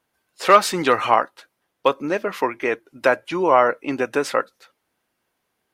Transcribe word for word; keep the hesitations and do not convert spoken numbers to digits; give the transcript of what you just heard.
Trust in your heart, but never forget that you are in the desert.